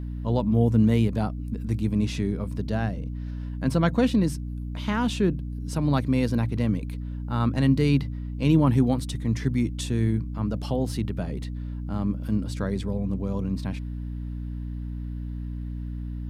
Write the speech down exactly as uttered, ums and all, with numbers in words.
a lot more than me about the given issue of the day. And so my question is, how should someone like me as an academic, um, and indeed anyone who wants to contribute to um, the policy debate um, and Australia's role in the world and international